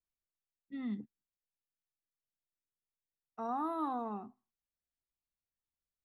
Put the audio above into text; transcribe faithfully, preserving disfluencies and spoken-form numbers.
嗯，哦，